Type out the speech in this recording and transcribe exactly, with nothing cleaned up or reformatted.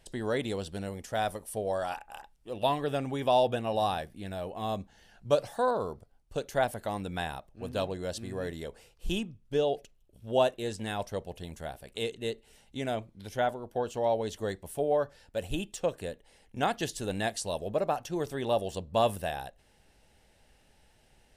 Radio has been doing traffic for uh, longer than we've all been alive, you know. Um, but Herb put traffic on the map with mm-hmm. W S B mm-hmm. Radio. He built what is now Triple Team Traffic. It, it, you know, the traffic reports were always great before, but he took it not just to the next level, but about two or three levels above that.